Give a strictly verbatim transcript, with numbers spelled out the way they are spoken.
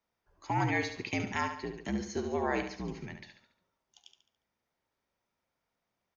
Conyers became active in the civil rights movement.